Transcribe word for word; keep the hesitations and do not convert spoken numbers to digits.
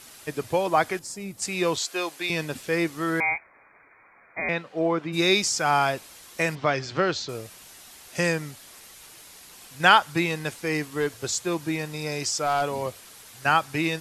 At the poll, I could see T O still being the favorite and or the A side and vice versa. Him not being the favorite but still being the A side, or not being